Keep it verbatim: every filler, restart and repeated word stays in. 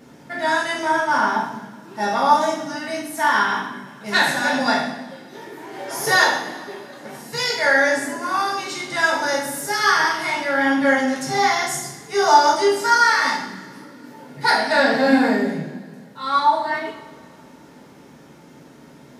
Done in my life have all included psi in some way. So, figure as long as you don't let psi hang around during the test, you'll all do fine. Hey, hey, hey. All right.